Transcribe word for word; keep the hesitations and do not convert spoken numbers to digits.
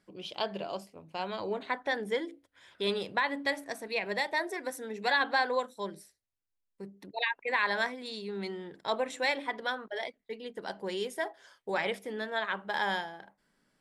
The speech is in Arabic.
مش قادرة اصلا، فاهمة؟ وانا حتى نزلت يعني بعد الثلاث اسابيع بدأت انزل، بس مش بلعب بقى لور خالص. كنت بلعب كده على مهلي من ابر شوية لحد بقى ما بدأت رجلي تبقى كويسة، وعرفت ان انا العب بقى